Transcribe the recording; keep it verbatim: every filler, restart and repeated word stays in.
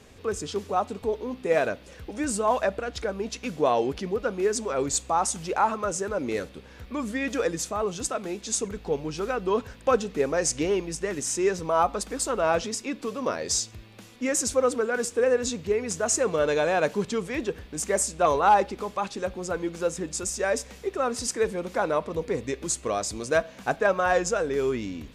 PlayStation quatro com um tera. O visual é praticamente igual, o que muda mesmo é o espaço de armazenamento. No vídeo eles falam justamente sobre como o jogador pode ter mais games, D L Cs, mapas, personagens e tudo mais. E esses foram os melhores trailers de games da semana, galera. Curtiu o vídeo? Não esquece de dar um like, compartilhar com os amigos das redes sociais e, claro, se inscrever no canal para não perder os próximos, né? Até mais, valeu e...